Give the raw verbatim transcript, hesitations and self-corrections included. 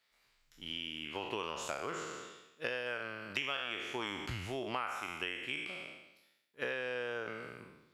e voltou a não estar hoje. Uh, Di Maria foi o pivô máximo da equipa. Uh,